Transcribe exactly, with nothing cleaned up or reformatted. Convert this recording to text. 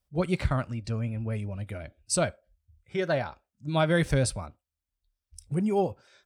what you're currently doing and where you want to go. So here they are. My very first one. When you're